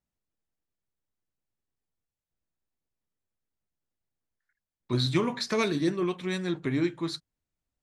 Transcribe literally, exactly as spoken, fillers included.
Pues yo lo que estaba leyendo el otro día en el periódico es